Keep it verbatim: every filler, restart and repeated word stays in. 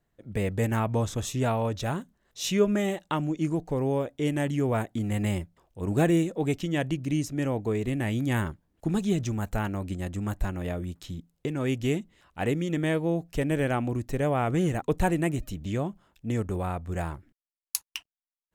mbembe na mboco ciao nja ciume amu igũkorwo ĩna riũa inene. Ũrugarĩ ũgĩkinya degrees mĩrongo ĩrĩ na inya. Kumagia Jumatano nginya Jumatano ya wiki ĩno ĩngĩ, arĩmi nĩ megũkenerera mũrutĩre wa wĩra ũtarĩ na gĩtithio nĩ ũndũ wa mbura.